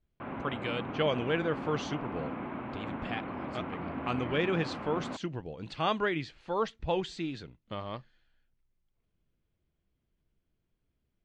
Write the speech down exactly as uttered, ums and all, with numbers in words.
pretty good. Joe, on the way to their first Super Bowl. David Patton. That's uh, a big one. On the way to his first Super Bowl. In Tom Brady's first postseason. Uh-huh.